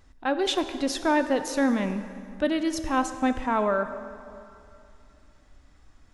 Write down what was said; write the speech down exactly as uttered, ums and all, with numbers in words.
I wish I could describe that sermon, but it is past my power.